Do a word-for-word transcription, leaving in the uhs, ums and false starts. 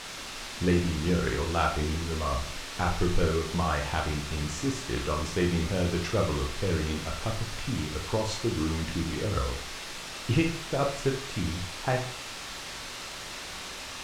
Lady Muriel laughingly remarked, apropos of my having insisted on saving her the trouble of carrying a cup of tea across the room to the Earl. If cups of tea had